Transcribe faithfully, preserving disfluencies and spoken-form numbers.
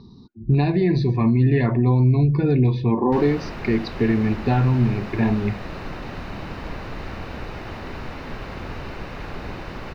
Nadie en su familia habló nunca de los horrores que experimentaron en Ucrania.